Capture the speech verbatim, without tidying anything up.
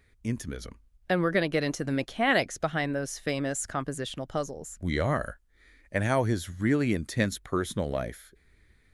intimism. And we're going to get into the mechanics behind those famous compositional puzzles. We are. And how his really intense personal life